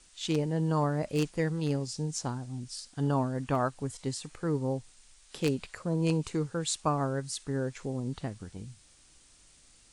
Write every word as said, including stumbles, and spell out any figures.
She and Honora ate their meals in silence, Honora dark with disapproval, Kate clinging to her spar of spiritual integrity.